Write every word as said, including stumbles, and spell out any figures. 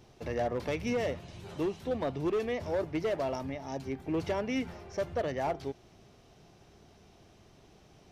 हजार रुपए की है। दोस्तों मधुरे में और विजयवाड़ा में आज एक किलो चांदी सत्तर हजार दो